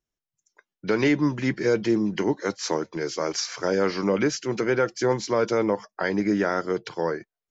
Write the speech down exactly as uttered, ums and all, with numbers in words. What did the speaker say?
Daneben blieb er dem Druckerzeugnis als freier Journalist und Redaktionsleiter noch einige Jahre treu.